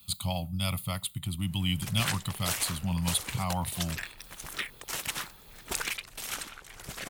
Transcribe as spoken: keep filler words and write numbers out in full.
is called net effects because we believe that network effects is one of the most powerful